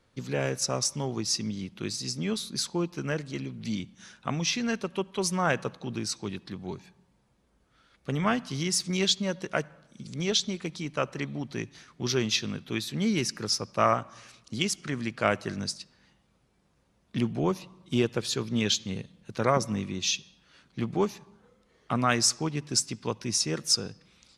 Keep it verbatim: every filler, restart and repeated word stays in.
является основой семьи. То есть из нее исходит энергия любви. А мужчина — это тот, кто знает, откуда исходит любовь. Понимаете, есть внешние, внешние какие-то атрибуты у женщины. То есть у нее есть красота, есть привлекательность, любовь, и это все внешнее. Это разные вещи. Любовь, она исходит из теплоты сердца,